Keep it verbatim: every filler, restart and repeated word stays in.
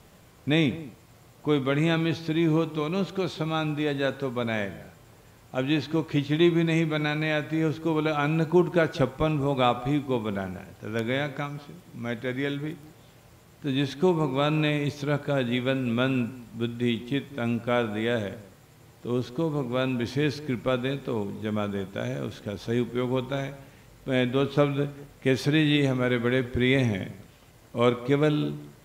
नहीं, कोई बढ़िया मिस्त्री हो तो ना उसको सामान दिया जाए तो बनाएगा। अब जिसको खिचड़ी भी नहीं बनाने आती है उसको बोले अन्नकूट का छप्पन भोग आप ही को बनाना है, तो लग गया काम से, मटेरियल भी। तो जिसको भगवान ने इस तरह का जीवन, मन, बुद्धि, चित्त, अहंकार दिया है तो उसको भगवान विशेष कृपा दें तो जमा देता है, उसका सही उपयोग होता है। दो शब्द, केसरी जी हमारे बड़े प्रिय हैं और केवल